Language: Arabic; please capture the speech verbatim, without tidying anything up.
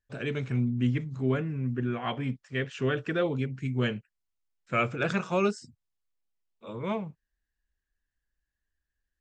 تقريبا كان بيجيب جوان بالعبيط، جايب شوال كده وجيب فيه جوان. ففي الاخر خالص اه